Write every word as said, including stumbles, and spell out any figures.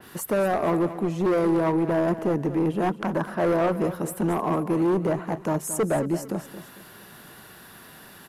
استیا آگرکوژی یا ولایت دبیجه قد خیا و خستنا آگری ده حتی سبه بیستو